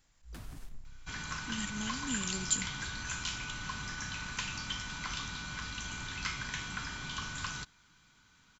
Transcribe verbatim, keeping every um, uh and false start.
Нормальные люди.